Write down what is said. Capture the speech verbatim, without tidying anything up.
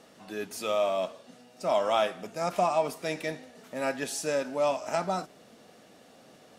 It's uh, it's all right. But I thought I was thinking, and I just said, well, how about